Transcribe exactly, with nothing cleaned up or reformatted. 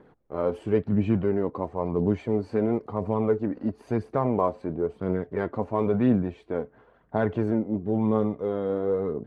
Ee, sürekli bir şey dönüyor kafanda. Bu şimdi senin kafandaki bir iç sesten bahsediyorsun. Hani ya kafanda değildi işte. Herkesin bulunan